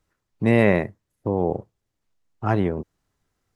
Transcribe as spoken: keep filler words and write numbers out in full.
ねえ、そう、あるよ。